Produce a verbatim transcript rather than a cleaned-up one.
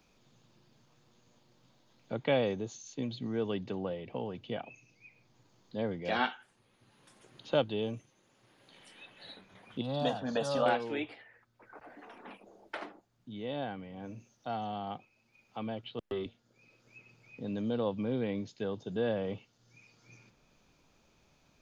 Okay, this seems really delayed. Holy cow. There we go. Yeah. What's up, dude? Yeah. Missed, we missed so, you last week. Yeah, man. Uh, I'm actually in the middle of moving still today.